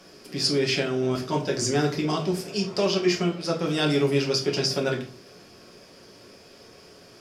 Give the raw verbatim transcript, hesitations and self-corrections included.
wpisuje się w kontekst zmian klimatów i to, żebyśmy zapewniali również bezpieczeństwo energii.